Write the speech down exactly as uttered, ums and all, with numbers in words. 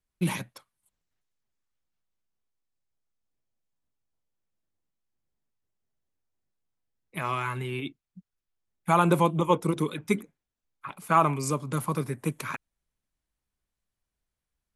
حته. يعني فعلا ده فت- ده فترته التك. فعلا بالظبط ده فتره التك